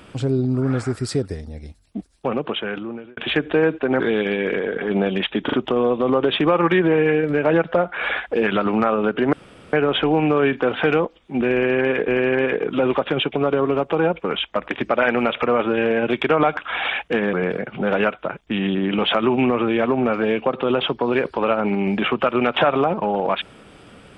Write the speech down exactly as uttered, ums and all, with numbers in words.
El lunes diecisiete, Iñaki. Bueno, pues el lunes diecisiete tenemos eh, en el Instituto Dolores Ibarburu de, de Gallarta eh, el alumnado de primero, segundo y tercero de eh, la educación secundaria obligatoria, pues participará en unas pruebas de Rikirolak eh, de, de Gallarta, y los alumnos y alumnas de cuarto de la ESO podría, podrán disfrutar de una charla o así